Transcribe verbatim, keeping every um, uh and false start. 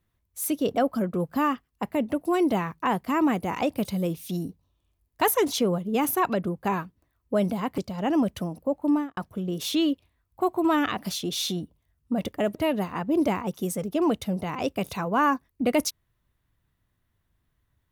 suke ɗaukar doka akan duk wanda aka kama da aikata laifi, kasancewar ya saɓa doka, wanda haka tarar mutum ko kuma a kulle shi ko kuma a kashe shi, matuƙar fitar da abin da ake zargin mutum da aikatawa daga cikin